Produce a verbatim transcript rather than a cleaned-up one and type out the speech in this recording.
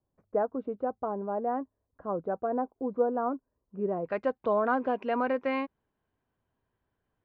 त्या कुशीच्या पानवाल्यान खावच्या पानाक उजो लावन गिरायकाच्या तोंडांत घातलें मरे तें.